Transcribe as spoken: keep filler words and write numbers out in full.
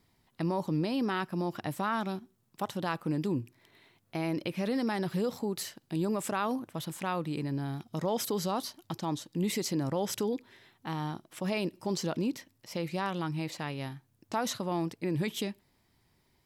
En mogen meemaken, mogen ervaren wat we daar kunnen doen. En ik herinner mij nog heel goed een jonge vrouw. Het was een vrouw die in een uh, rolstoel zat. Althans, nu zit ze in een rolstoel. Uh, voorheen kon ze dat niet. Zeven jaar lang heeft zij uh, thuis gewoond in een hutje.